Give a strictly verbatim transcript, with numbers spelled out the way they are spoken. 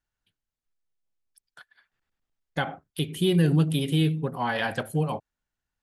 กับอีกที่หนึ่งเมื่อกี้ที่คุณออยอาจจะพูดออก